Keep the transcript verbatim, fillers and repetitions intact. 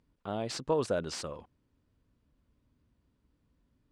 I suppose that is so.